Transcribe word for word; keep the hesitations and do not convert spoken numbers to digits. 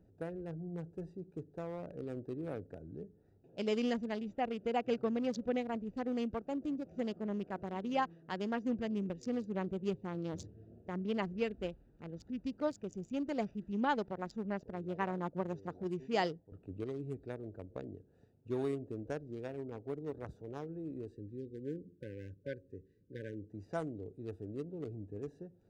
está en las mismas tesis que estaba el anterior alcalde. El edil nacionalista reitera que el convenio supone garantizar una importante inyección económica para Aria, además de un plan de inversiones durante diez años. También advierte a los críticos que se siente legitimado por las urnas para llegar a un acuerdo extrajudicial. Porque yo lo dije claro en campaña, yo voy a intentar llegar a un acuerdo razonable y de sentido común para las partes, garantizando y defendiendo los intereses